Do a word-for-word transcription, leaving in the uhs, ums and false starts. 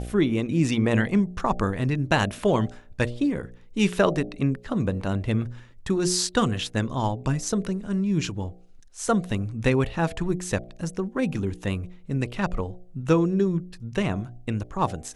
free and easy manner improper and in bad form, but here he felt it incumbent on him to astonish them all by something unusual, something they would have to accept as the regular thing in the capital, though new to them in the provinces.